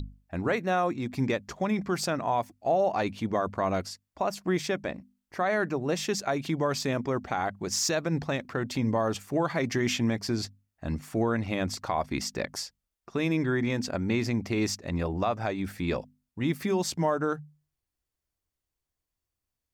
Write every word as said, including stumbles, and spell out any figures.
And right now, you can get twenty percent off all I Q Bar products, plus free shipping. Try our delicious I Q Bar sampler pack with seven plant protein bars, four hydration mixes, and four enhanced coffee sticks. Clean ingredients, amazing taste, and you'll love how you feel. Refuel smarter.